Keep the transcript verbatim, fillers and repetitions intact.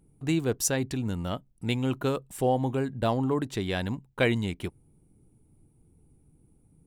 The വെബ്സൈറ്റിൽ നിന്ന് നിങ്ങൾക്ക് ഫോമുകൾ ഡൗൺലോഡ് ചെയ്യാനും കഴിഞ്ഞേക്കും.